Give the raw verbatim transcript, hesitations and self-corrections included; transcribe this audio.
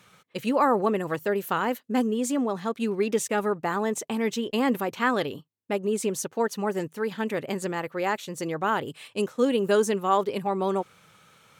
If you are a woman over thirty-five, magnesium will help you rediscover balance, energy, and vitality. Magnesium supports more than three hundred enzymatic reactions in your body, including those involved in hormonal...